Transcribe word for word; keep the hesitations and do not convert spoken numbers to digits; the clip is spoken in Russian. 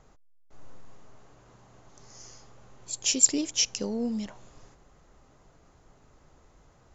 счастливчики умер